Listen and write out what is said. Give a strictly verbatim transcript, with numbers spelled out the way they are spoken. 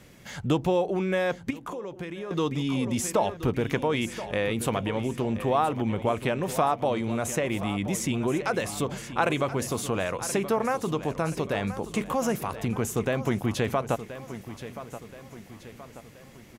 Dopo un piccolo periodo di, di stop, perché poi eh, insomma abbiamo avuto un tuo album qualche anno fa, poi una serie di, di singoli, adesso arriva questo Solero. Sei tornato dopo tanto tempo, che cosa hai fatto in questo tempo in cui ci hai fatta?